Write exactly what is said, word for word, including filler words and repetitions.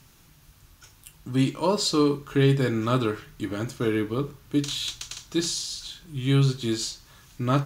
We also create another event variable, which this usages not